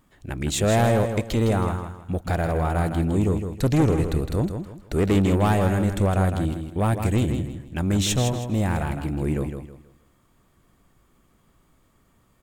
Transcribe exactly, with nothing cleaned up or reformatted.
na mico yayo ikiri ya mukarara wa rangi muiru. Tuthiururi tutu twi thiini wayo na ni twa rangi wa green na mico ni ya rangi muiru.